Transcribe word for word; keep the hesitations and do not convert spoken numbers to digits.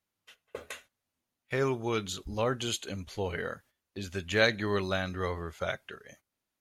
Halewood's largest employer is the Jaguar Land Rover factory.